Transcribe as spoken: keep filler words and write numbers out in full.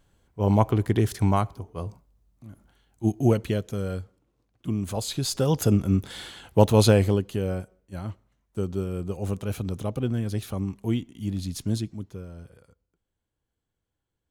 wat makkelijker heeft gemaakt, toch wel. Ja. Hoe, hoe heb jij het uh, toen vastgesteld? En, en wat was eigenlijk uh, ja, de, de, de overtreffende trapper? En je zegt van, oei, hier is iets mis, ik moet... Uh,